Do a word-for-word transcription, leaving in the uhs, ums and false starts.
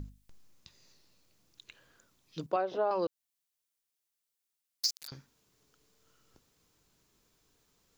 Ну, пожалуйста.